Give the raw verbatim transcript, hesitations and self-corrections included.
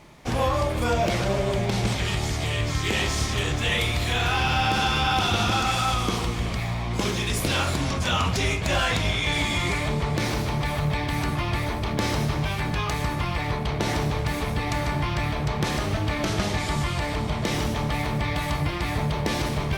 Ještě dejchám, hodiny strachu tam týkají.